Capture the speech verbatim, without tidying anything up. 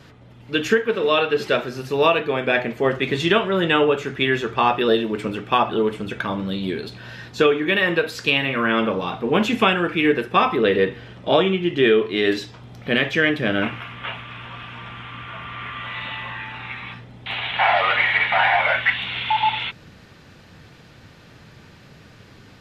The trick with a lot of this stuff is it's a lot of going back and forth because you don't really know which repeaters are populated, which ones are popular, which ones are commonly used. So you're going to end up scanning around a lot. But once you find a repeater that's populated, all you need to do is connect your antenna.